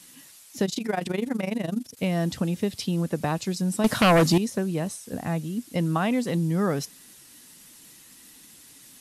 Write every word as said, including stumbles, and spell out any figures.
So she graduated from A and M in twenty fifteen with a bachelor's in psychology. So yes, an Aggie, and minors in neuroscience.